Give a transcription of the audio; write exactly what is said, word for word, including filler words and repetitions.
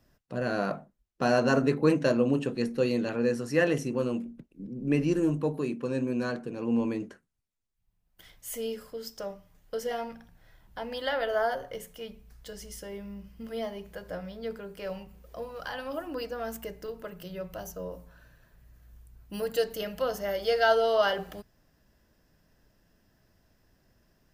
para, para dar de cuenta lo mucho que estoy en las redes sociales y bueno, medirme un poco y ponerme un alto en algún momento. Sí, justo. O sea, a mí la verdad es que yo sí soy muy adicta también. Yo creo que un, un- a lo mejor un poquito más que tú, porque yo paso mucho tiempo. O sea, he llegado al punto